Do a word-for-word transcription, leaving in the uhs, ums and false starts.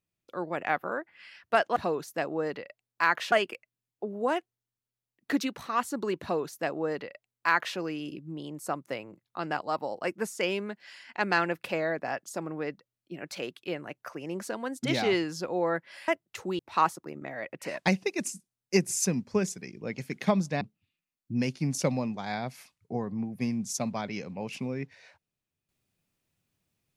or whatever, but like posts that would actually, like, what could you possibly post that would actually mean something on that level? Like the same amount of care that someone would, you know, take in like cleaning someone's dishes, yeah. or that tweet possibly merit a tip. I think it's it's simplicity. Like if it comes down to making someone laugh or moving somebody emotionally,